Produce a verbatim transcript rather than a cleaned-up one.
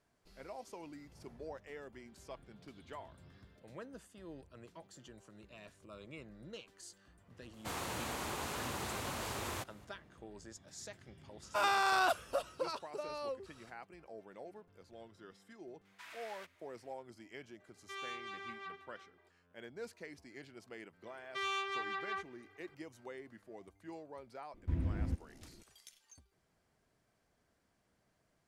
And it also leads to more air being sucked into the jar. And when the fuel and the oxygen from the air flowing in mix, they use and that causes a second pulse. This process will continue happening over and over as long as there's fuel, or for as long as the engine could sustain the heat and the pressure. And in this case, the engine is made of glass, so eventually it gives way before the fuel runs out and the glass breaks.